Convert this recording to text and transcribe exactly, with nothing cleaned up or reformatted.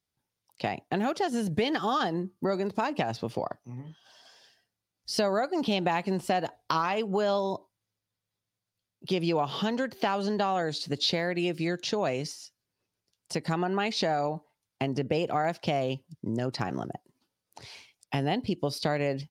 Okay. And Hotez has been on Rogan's podcast before. Mm-hmm. So Rogan came back and said, I will give you one hundred thousand dollars to the charity of your choice to come on my show and debate R F K, no time limit. And then people started